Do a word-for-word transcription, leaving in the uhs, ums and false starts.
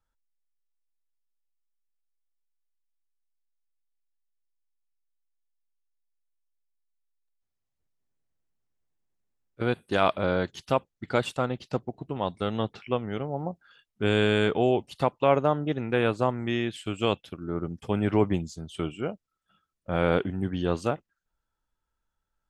Evet ya, e, kitap birkaç tane kitap okudum, adlarını hatırlamıyorum ama e, o kitaplardan birinde yazan bir sözü hatırlıyorum. Tony Robbins'in sözü. E, ünlü bir yazar.